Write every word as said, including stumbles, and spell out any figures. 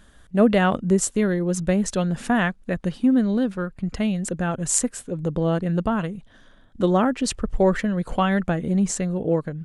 No doubt this theory was based on the fact that the human liver contains about a sixth of the blood in the body, the largest proportion required by any single organ.